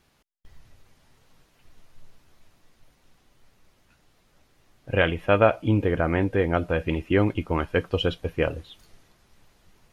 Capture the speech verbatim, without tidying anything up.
Realizada íntegramente en alta definición y con efectos especiales.